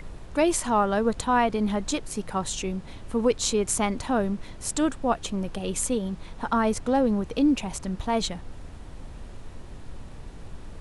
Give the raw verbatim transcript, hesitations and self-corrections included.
Grace Harlow, attired in her gypsy costume, for which she had sent home, stood watching the gay scene, her eyes glowing with interest and pleasure.